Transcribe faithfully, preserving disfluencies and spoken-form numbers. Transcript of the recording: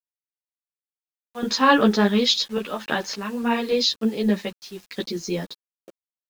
Frontalunterricht wird oft als langweilig und ineffektiv kritisiert.